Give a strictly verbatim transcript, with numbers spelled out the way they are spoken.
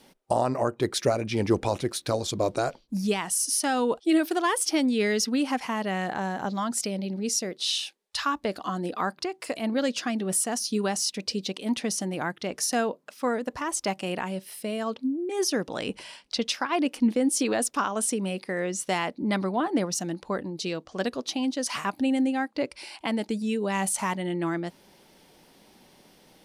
on Arctic strategy and geopolitics. Tell us about that. Yes. So, you know, for the last ten years, we have had a, a, a longstanding research topic on the Arctic and really trying to assess U S strategic interests in the Arctic. So for the past decade, I have failed miserably to try to convince U S policymakers that, number one, there were some important geopolitical changes happening in the Arctic and that the U S had an enormous